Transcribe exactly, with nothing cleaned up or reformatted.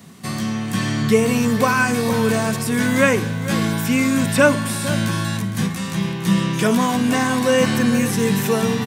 Getting wild after a few toasts. Come on now, let the music flow.